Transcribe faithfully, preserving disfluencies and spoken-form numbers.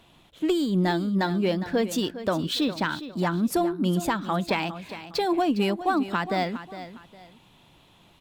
力能能源科技董事长杨宗名下豪宅，正位于万华的